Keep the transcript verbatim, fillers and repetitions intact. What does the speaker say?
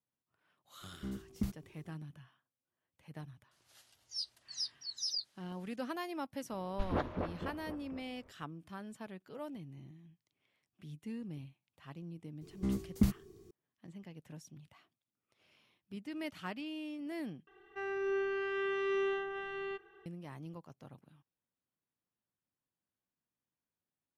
와, 진짜 대단하다. 대단하다. 아, 우리도 하나님 앞에서 이 하나님의 감탄사를 끌어내는 믿음의 달인이 되면 참 좋겠다 하는 생각이 들었습니다. 믿음의 달인은 되는 게 아닌 것 같더라고요.